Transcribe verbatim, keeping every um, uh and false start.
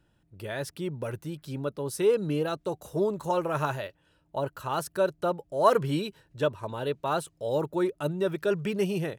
Gas की बढ़ती कीमतों से मेरा तो खून खौल रहा है और खासकर तब और भी जब हमारे पास और कोई अन्य विकल्प भी नहीं है।